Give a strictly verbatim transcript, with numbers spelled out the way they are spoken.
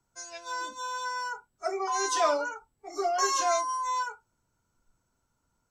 I'm going to choke. I'm going to choke.